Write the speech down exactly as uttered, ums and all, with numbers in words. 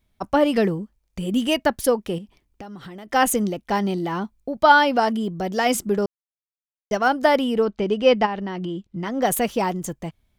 ಅಪರಿಗಳು ತೆರಿಗೆ ತಪ್ಸೋಕೆ ತಮ್ ಹಣಕಾಸಿನ್ ಲೆಕ್ಕನೆಲ್ಲ ಉಪಾಯ್ವಾಗಿ ಬದ್ಲಾಯಿಸ್ಬಿಡೋದು ಜವಾಬ್ದಾರಿ ಇರೋ ತೆರಿಗೆದಾರನಾಗಿ ನಂಗ್ ಅಸಹ್ಯ ಅನ್ಸತ್ತೆ.